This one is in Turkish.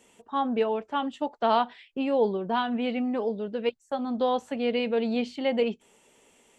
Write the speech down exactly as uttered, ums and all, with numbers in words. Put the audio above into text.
yapan bir ortam çok daha iyi olurdu. Hem verimli olurdu ve insanın doğası gereği böyle yeşile de